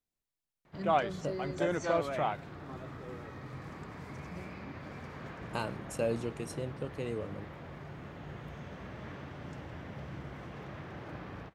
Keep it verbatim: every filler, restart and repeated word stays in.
Guys, I'm doing a first track. Ah, ¿sabes yo qué siento? Que igualmente